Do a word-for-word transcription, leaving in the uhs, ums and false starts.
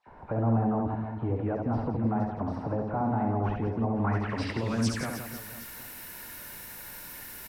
Fenoménom je viacnásobným majstrom sveta, najnovšie znovu majstrom Slovenska.